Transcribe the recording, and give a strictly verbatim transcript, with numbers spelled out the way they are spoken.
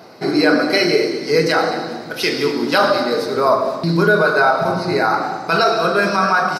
လူတွေကမကဲ့ရဲ့ရဲကြတယ်အဖြစ်မျိုးကိုရောက်နေတယ်ဆိုတော့ဒီဘုရားဘာသာဘုန်းကြီးတွေကဘလောက်လွယ်လွယ်မှားမှားတည်